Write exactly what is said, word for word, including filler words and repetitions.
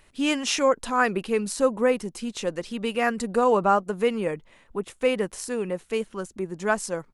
He in short time became so great a teacher that he began to go about the vineyard, which fadeth soon if faithless be the dresser.